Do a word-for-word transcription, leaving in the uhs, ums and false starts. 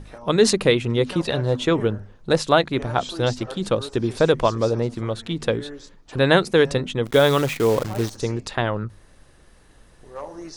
On this occasion, Yakita and her children, less likely perhaps than Atikitos to be fed upon by the native mosquitoes, had announced their intention of going on ashore and visiting the town.